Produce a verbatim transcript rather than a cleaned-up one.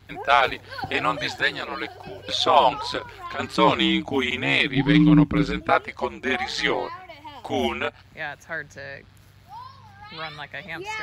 e non disdegnano le cure. Songs, canzoni in cui i neri vengono presentati con derisione. Kun. Yeah, it's hard to run like a hamster.